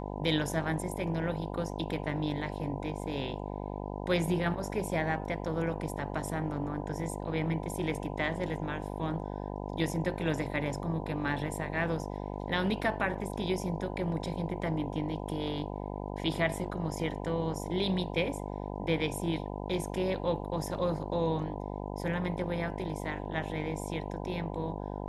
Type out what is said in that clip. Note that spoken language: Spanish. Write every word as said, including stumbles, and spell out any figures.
de los avances tecnológicos y que también la gente se, pues digamos que se adapte a todo lo que está pasando, ¿no? Entonces, obviamente, si les quitaras el smartphone, yo siento que los dejarías como que más rezagados. La única parte es que yo siento que mucha gente también tiene que fijarse como ciertos límites de decir, es que o, o, o, o solamente voy a utilizar las redes cierto tiempo,